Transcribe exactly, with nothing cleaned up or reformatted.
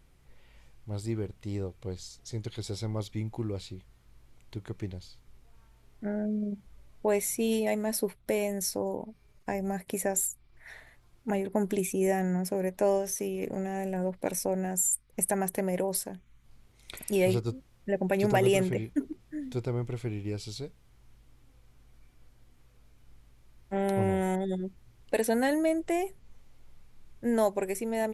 más divertido, pues siento que se hace más vínculo así. ¿Tú qué opinas? Mm, pues sí, hay más suspenso, hay más quizás mayor complicidad, ¿no? Sobre todo si una de las dos personas está más temerosa y O sea, ahí tú, le acompaña tú un también valiente. preferir, tú también preferirías ese o no? Mm, personalmente, no, porque sí me da